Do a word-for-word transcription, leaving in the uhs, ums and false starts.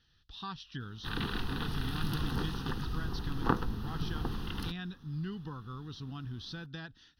postures because of the ongoing digital threats coming from Russia. Ann Neuberger was the one who said that.